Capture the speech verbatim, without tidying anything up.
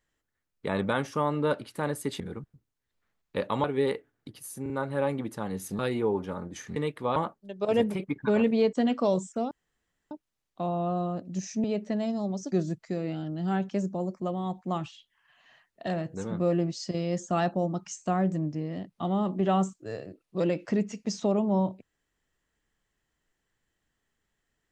Yani ben şu anda iki tane seçemiyorum. E, ama ve ikisinden herhangi bir tanesinin daha iyi olacağını düşünüyorum. Yetenek var ama Hani mesela böyle tek bir karar. böyle bir yetenek olsa, aa, düşünme yeteneğin olması gözüküyor yani. Herkes balıklama atlar. Evet, Değil mi? böyle bir şeye sahip olmak isterdim diye. Ama biraz e, böyle kritik bir soru mu